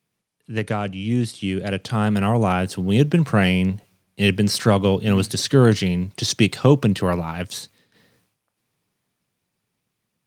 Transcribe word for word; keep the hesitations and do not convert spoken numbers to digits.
that God used you at a time in our lives when we had been praying, it had been struggle, and it was discouraging to speak hope into our lives.